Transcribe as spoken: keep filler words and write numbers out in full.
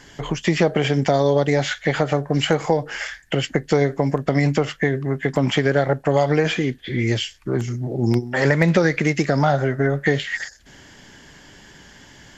Justicia ha presentado varias quejas al Consejo respecto de comportamientos que, que considera reprobables y, y es, es un elemento de crítica más. Yo creo que